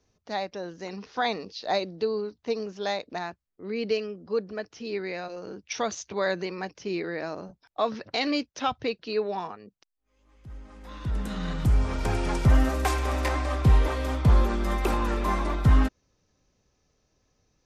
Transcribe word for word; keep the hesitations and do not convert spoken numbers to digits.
titles in French. I do things like that, reading good material, trustworthy material of any topic you want.